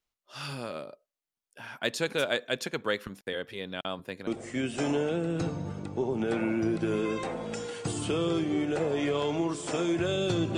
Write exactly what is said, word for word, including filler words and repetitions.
I took a I, I took a break from therapy, and now I'm thinking. Gökyüzüne o nerede? Söyle yağmur söyle.